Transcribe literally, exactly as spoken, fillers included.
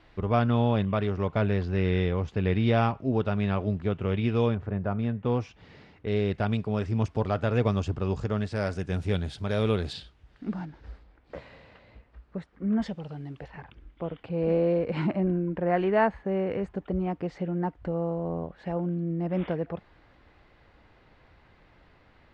urbano, en varios locales de hostelería. Hubo también algún que otro herido, enfrentamientos. Eh, también, como decimos, por la tarde cuando se produjeron esas detenciones. María Dolores. Bueno, pues no sé por dónde empezar, porque en realidad eh, esto tenía que ser un acto, o sea, un evento deportivo